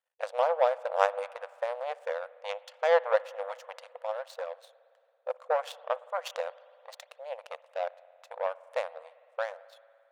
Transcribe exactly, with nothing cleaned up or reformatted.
As my wife and I make it a family affair, the entire direction in which we take upon ourselves, of course, our first step is to communicate the fact to our family friends.